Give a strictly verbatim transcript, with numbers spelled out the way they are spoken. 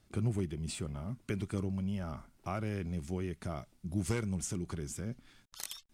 că nu voi demisiona, pentru că România are nevoie ca guvernul să lucreze.